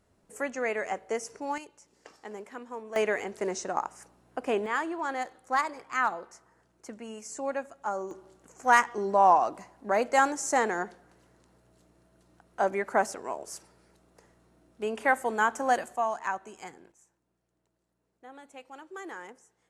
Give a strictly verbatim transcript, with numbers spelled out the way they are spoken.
refrigerator at this point and then come home later and finish it off. Okay, now you want to flatten it out to be sort of a flat log right down the center of your crescent rolls. Being careful not to let it fall out the ends. Now I'm going to take one of my knives,